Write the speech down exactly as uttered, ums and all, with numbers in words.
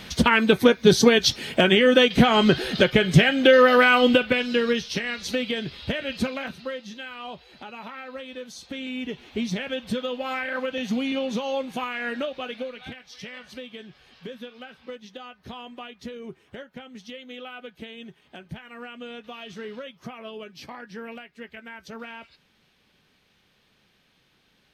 Time to flip the switch, and here they come. The contender around the bender is Chance Vigen, headed to Lethbridge now at a high rate of speed. He's headed to the wire with his wheels on fire. Nobody go to catch Chance Vigen. Visit Lethbridge dot com by two. Here comes Jamie Labacane and Panorama Advisory, Ray Crollo and Charger Electric, and that's a wrap.